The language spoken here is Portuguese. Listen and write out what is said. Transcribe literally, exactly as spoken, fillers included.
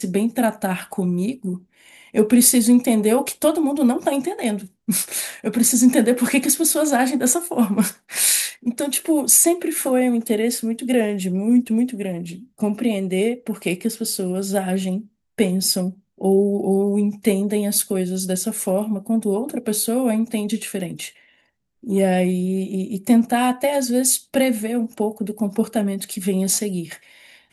bem tratar comigo, eu preciso entender o que todo mundo não tá entendendo. Eu preciso entender por que que as pessoas agem dessa forma. Então, tipo, sempre foi um interesse muito grande, muito, muito grande, compreender por que que as pessoas agem, pensam ou, ou entendem as coisas dessa forma, quando outra pessoa entende diferente. E aí, e, e tentar até às vezes prever um pouco do comportamento que vem a seguir.